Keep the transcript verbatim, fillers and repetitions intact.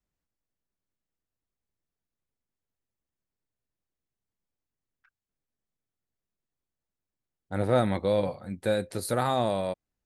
انا فاهمك. اه انت انت الصراحه